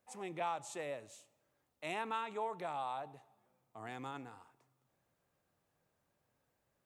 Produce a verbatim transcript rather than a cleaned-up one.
That's when God says, am I your God or am I not?